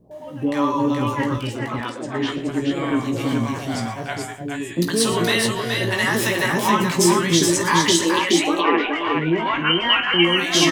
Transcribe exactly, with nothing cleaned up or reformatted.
And so a man, an ethic that long consideration is actually actually